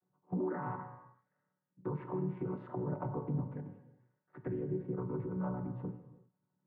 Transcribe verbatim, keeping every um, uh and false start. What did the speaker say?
Hurá! Doškoly si rozkôr ako inokedy. V triede si rozložil na lavici.